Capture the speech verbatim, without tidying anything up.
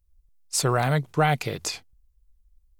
ceramic bracket,